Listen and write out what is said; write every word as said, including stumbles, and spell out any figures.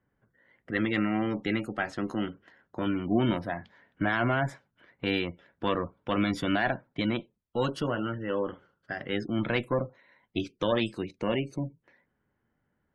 Créeme que no tiene comparación con, con ninguno. O sea, nada más eh, por, por mencionar, tiene ocho balones de oro. O sea, es un récord histórico, histórico.